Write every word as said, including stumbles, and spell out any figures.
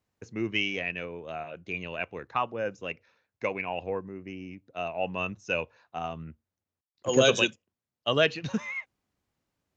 this movie. I know uh, Daniel Epler Cobwebs, like going all horror movie uh, all month. So um, alleged, like, allegedly.